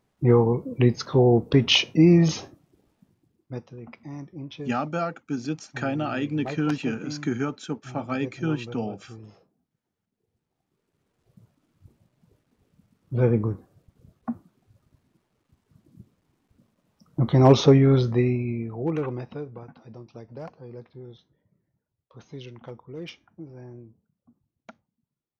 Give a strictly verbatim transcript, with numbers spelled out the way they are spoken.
Your lead score pitch is metric and inches. Jahrberg besitzt keine eigene Kirche, es gehört zur Pfarrei Kirchdorf. Very good. You can also use the ruler method, but I don't like that. I like to use precision calculations, and